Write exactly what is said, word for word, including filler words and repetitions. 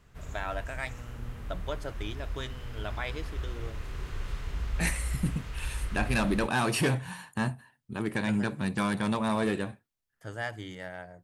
Vào là các anh tầm quất cho tí là quên là bay hết suy tư luôn. Đã khi nào bị knock out chưa hả? Đã bị các anh đập cho cho knock out bây giờ chưa? Thật ra thì